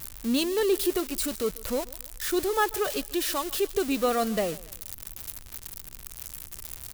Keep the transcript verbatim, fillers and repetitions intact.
নিম্নলিখিত কিছু তথ্য শুধুমাত্র একটি সংক্ষিপ্ত বিবরণ দেয়।